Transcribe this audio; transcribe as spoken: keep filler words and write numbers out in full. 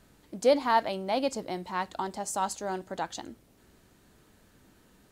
did have a negative impact on testosterone production.